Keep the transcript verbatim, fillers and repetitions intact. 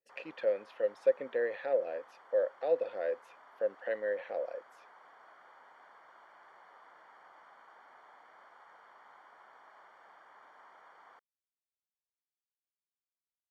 ketones from secondary halides or aldehydes from primary halides.